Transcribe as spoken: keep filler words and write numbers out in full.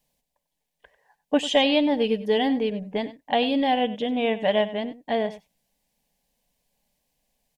Uccayen ad gezzren di medden, ayen ara ǧǧen yirebraben ad as-d.